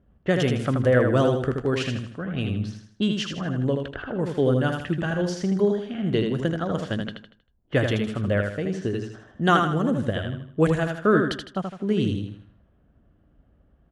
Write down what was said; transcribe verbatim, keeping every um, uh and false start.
Judging from their well-proportioned frames, each one looked powerful enough to battle single-handed with an elephant. Judging from their faces, not one of them would have hurt a flea.